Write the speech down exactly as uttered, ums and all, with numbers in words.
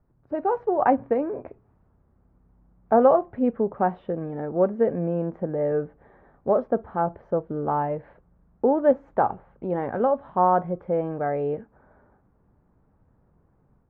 So first of all, I think a lot of people question, you know, what does it mean to live? What's the purpose of life? All this stuff, you know, a lot of hard-hitting, very